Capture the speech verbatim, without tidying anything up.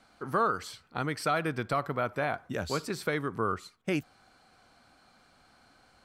verse. I'm excited to talk about that. Yes. What's his favorite verse? Hey,